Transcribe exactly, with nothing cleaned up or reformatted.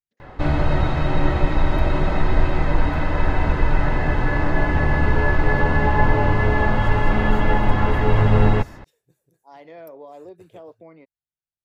I know. Well, I lived in California